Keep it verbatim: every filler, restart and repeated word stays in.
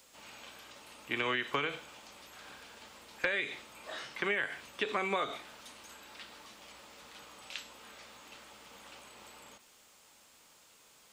You know where you put it? Hey, come here, get my mug.